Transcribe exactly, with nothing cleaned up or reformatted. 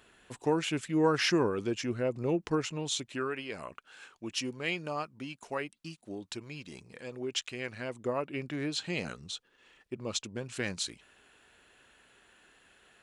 Of course, if you are sure that you have no personal security out, which you may not be quite equal to meeting, and which can have got into his hands, it must have been fancy.